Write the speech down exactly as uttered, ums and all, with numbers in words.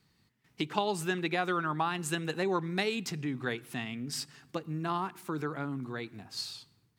He calls them together and reminds them that they were made to do great things, but not for their own greatness.